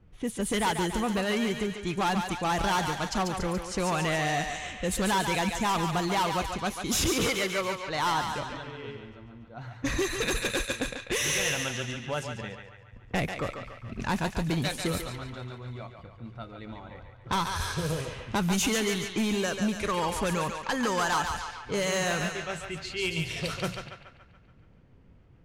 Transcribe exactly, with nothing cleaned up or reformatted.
Stasera ha detto vabbè, venite tutti quanti qua in radio, facciamo promozione, suonate, cantiamo, balliamo, porti pasticcini al mio compleanno. Ne ha mangiati quasi tre. Ecco, hai fatto benissimo. Sto mangiando con gli occhi, ho puntato le more. Ah, avvicinate il, il microfono. Allora, eh... i pasticcini.